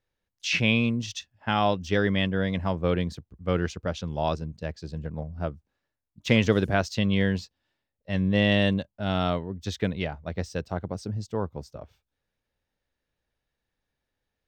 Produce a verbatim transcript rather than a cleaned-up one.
changed how gerrymandering and how voting voter suppression laws in Texas in general have changed over the past ten years. And then uh, we're just going to, yeah, like I said, talk about some historical stuff.